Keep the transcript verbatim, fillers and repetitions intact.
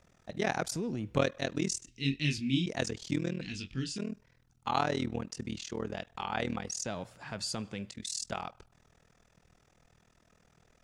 Yeah, absolutely. But at least as me, as a human, as a person, I want to be sure that I myself have something to stop